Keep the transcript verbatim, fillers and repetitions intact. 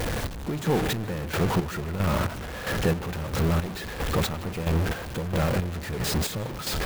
We talked in bed for a quarter of an hour, then put out the light, got up again, donned our overcoats and socks,